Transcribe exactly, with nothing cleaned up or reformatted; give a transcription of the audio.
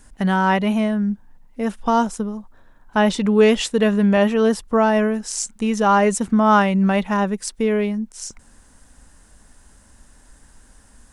And I to him, if possible, I should wish that of the measureless Briareus these eyes of mine might have experience.